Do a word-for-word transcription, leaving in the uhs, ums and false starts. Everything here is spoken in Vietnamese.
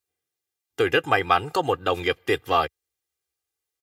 Tôi rất may mắn có một đồng nghiệp tuyệt vời.